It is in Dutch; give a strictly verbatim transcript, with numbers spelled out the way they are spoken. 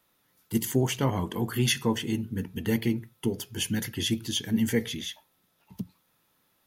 Dit voorstel houdt ook risico's in met bedekking tot besmettelijke ziektes en infecties.